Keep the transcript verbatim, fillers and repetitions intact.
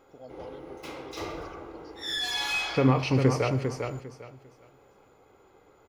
pour en parler un peu plus en détail, si tu en penses. Ça marche, on fait ça, on fait ça, on fait ça.